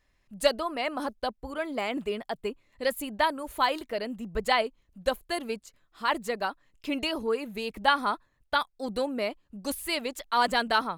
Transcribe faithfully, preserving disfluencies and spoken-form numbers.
ਜਦੋਂ ਮੈਂ ਮਹੱਤਵਪੂਰਨ ਲੈਣ ਦੇਣ ਅਤੇ ਰਸੀਦਾਂ ਨੂੰ ਫਾਈਲ ਕਰਨ ਦੀ ਬਜਾਏ ਦਫ਼ਤਰ ਵਿੱਚ ਹਰ ਜਗ੍ਹਾ ਖਿੰਡੇ ਹੋਏ ਵੇਖਦਾ ਹਾਂ ਤਾਂ ਉਦੋਂ ਮੈਂ ਗੁੱਸੇ ਵਿੱਚ ਆ ਜਾਂਦਾ ਹਾਂ